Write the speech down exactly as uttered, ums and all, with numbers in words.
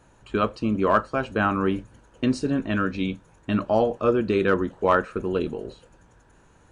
to obtain the arc flash boundary, incident energy, and all other data required for the labels.